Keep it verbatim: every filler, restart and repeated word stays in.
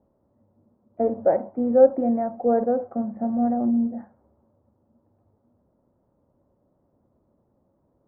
El partido tiene acuerdos con Zamora Unida.